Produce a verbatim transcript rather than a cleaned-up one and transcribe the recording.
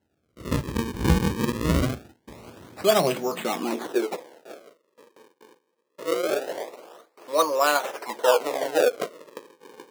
That always works out nice, too. One last compartment of it.